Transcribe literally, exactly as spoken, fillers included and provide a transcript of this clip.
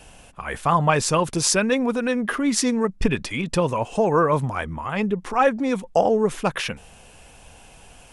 I found myself descending with an increasing rapidity till the horror of my mind deprived me of all reflection.